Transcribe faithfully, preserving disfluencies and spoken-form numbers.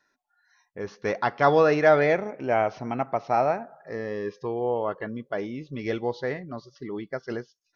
Este, acabo de ir a ver la semana pasada, eh, estuvo acá en mi país, Miguel Bosé, no sé si lo ubicas, él es